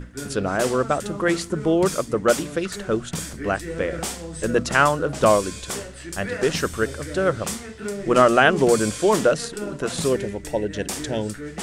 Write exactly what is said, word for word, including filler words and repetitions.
Fritz and I were about to grace the board of the ruddy-faced host of the Black Bear in the town of Darlington and bishopric of Durham, when our landlord informed us, with a sort of apologetic tone,